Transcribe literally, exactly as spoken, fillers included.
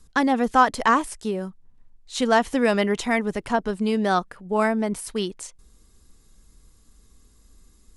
I never thought to ask you." She left the room and returned with a cup of new milk, warm and sweet.